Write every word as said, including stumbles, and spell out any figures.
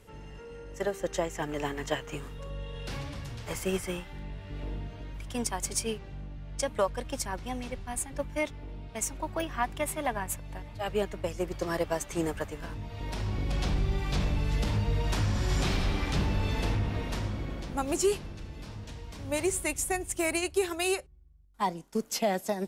सिर्फ सच्चाई सामने लाना चाहती हूँ, ऐसे ही सही। लेकिन चाची जी, जब लॉकर की चाबियाँ मेरे पास हैं तो फिर पैसों को कोई हाथ कैसे लगा सकता है? चाबियाँ तो पहले भी तुम्हारे पास थी ना प्रतिभा। मम्मी जी, मेरी सिक्स सेंस कह रही है कि हमें ये... अरे तू छह सेंस